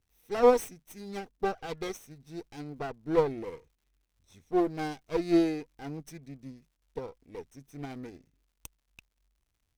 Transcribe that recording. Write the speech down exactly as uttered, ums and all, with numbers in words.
Flawɔsiti nyakpɔ aɖe si dzi aŋgba blɔ le dziƒo na eye aŋutiɖiɖi tɔ le titina nɛ.